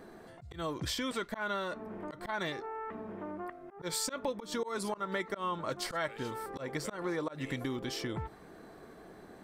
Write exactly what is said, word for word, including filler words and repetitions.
You know, shoes are kind of, are kind of, they're simple, but you always want to make them attractive. Like, it's not really a lot you can do with the shoe.